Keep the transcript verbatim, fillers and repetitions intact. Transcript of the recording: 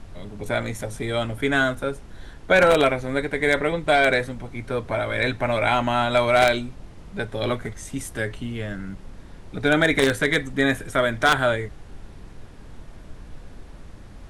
concurso de administración o finanzas, pero la razón de que te quería preguntar es un poquito para ver el panorama laboral de todo lo que existe aquí en Latinoamérica. Yo sé que tú tienes esa ventaja de